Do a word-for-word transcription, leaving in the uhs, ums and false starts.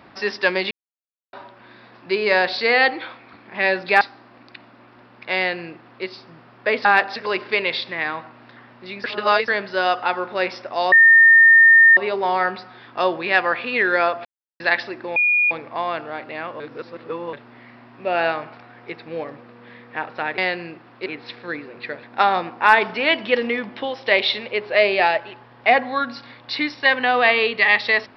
system. As you the uh, shed has got, and it's basically finished now. As you can see, the light trims up. I've replaced all the alarms. Oh, we have our heater up. It's actually going on right now. Oh, this looks good, but um, it's warm outside and it's freezing. Trust. Um, I did get a new pull station. It's a uh, Edwards two seventy A S